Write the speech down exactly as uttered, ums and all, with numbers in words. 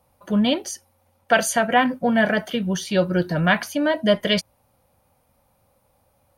oponents percebran una retribució bruta màxima de tres.